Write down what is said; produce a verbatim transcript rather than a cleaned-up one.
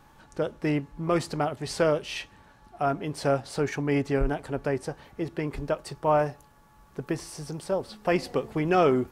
that the most amount of research um, into social media and that kind of data is being conducted by the businesses themselves. Facebook, we know